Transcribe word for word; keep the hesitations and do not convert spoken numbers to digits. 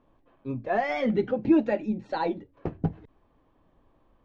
Intel, the computer inside.